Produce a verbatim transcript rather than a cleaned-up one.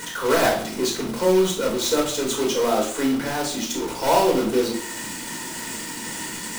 correct, is composed of a substance which allows free passage to it. All of the visible